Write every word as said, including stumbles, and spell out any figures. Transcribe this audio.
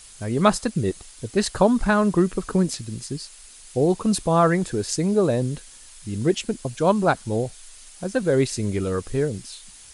Now you must admit that this compound group of coincidences, all conspiring to a single end, the enrichment of John Blackmore, has a very singular appearance.